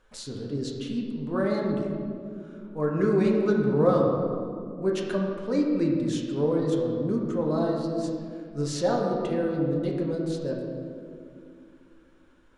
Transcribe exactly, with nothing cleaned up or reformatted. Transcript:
It is cheap brandy or New England rum, which completely destroys or neutralizes the salutary medicaments that